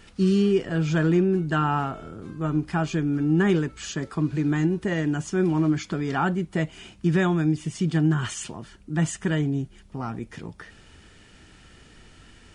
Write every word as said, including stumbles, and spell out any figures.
i želim da vam kažem najlepše komplimente na svem onome što vi radite i veoma mi se sviđa naslov Beskrajni plavi krug.